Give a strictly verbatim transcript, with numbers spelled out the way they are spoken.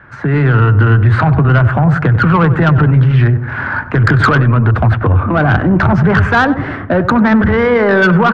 C'est euh, de, du centre de la France qui a toujours été un peu négligé, quels que soient les modes de transport. Voilà, une transversale euh, qu'on aimerait euh, voir